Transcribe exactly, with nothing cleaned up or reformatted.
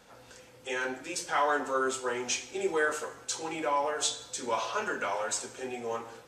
And these power inverters range anywhere from twenty dollars to one hundred dollars depending on